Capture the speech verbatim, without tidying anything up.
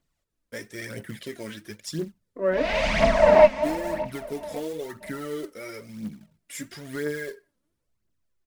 m'a été inculqué quand j'étais petit. Ouais. Et de comprendre que euh, tu pouvais